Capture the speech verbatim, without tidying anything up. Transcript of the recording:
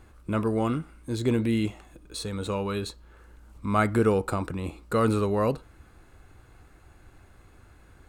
Number one is going to be, same as always, my good old company, Gardens of the World.